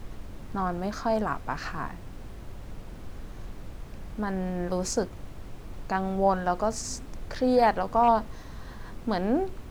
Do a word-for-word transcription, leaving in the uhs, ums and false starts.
นอนไม่ค่อยหลับอะค่ะมันรู้สึกกังวลแล้วก็เครียดแล้วก็เหมือน